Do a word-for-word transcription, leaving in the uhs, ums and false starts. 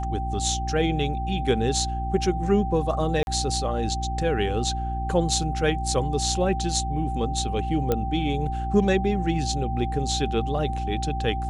with the straining eagerness which a group of unexercised terriers concentrates on the slightest movements of a human being who may be reasonably considered likely to take